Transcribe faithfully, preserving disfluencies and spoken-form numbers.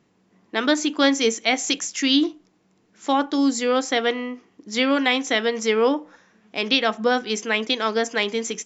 number sequence is S six three four two zero seven zero nine seven zero and date of birth is nineteen August nineteen sixty